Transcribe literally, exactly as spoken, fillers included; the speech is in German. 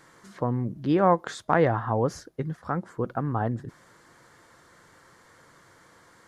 Vom Georg-Speyer-Haus in Frankfurt am Main widmen.